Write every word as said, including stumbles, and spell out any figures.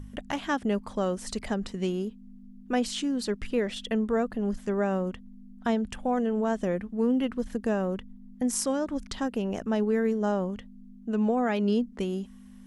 I have no clothes to come to thee. My shoes are pierced and broken with the road. I am torn and weathered, wounded with the goad, and soiled with tugging at my weary load. The more I need thee,